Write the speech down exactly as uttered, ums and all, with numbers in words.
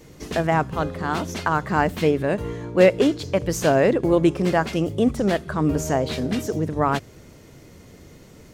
of our podcast, Archive Fever, where each episode will be conducting intimate conversations with writers.